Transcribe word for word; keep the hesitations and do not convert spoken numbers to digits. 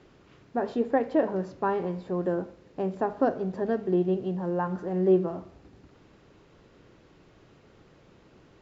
but she fractured her spine and shoulder and suffered internal bleeding in her lungs and liver